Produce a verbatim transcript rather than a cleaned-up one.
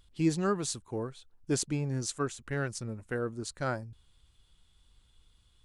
He is nervous, of course, this being his first appearance in an affair of this kind.